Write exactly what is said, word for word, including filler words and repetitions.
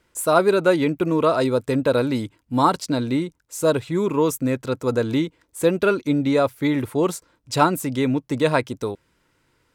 ಸಾವಿರದ ಎಂಟುನೂರ ಐವತ್ತೆಂಟರಲ್ಲಿ, ಮಾರ್ಚ್ನಲ್ಲಿ, ಸರ್ ಹ್ಯೂ ರೋಸ್ ನೇತೃತ್ವದಲ್ಲಿ ಸೆಂಟ್ರಲ್ ಇಂಡಿಯಾ ಫೀಲ್ಡ್ ಫೋರ್ಸ್ ಝಾನ್ಸಿಗೆ ಮುತ್ತಿಗೆ ಹಾಕಿತು.